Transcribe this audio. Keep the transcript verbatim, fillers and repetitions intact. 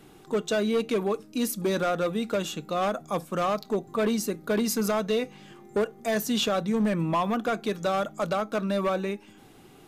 को चाहिए कि वो इस बेरारवी का शिकार अफराद को कड़ी से कड़ी सजा दे और ऐसी शादियों में मावन का किरदार अदा करने वाले